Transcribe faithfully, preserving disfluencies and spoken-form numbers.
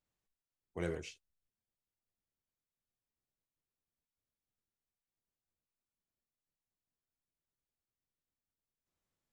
ولا يا باشا.